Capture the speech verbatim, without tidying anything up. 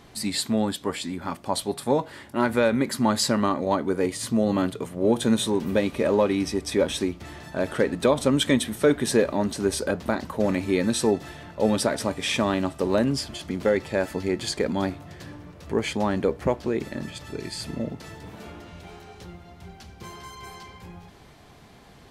the smallest brush that you have possible for, and I've uh, mixed my Ceramite white with a small amount of water, and this will make it a lot easier to actually uh, create the dot. I'm just going to focus it onto this uh, back corner here, and this will almost act like a shine off the lens. I'm just being very careful here, just get my brush lined up properly and just very small.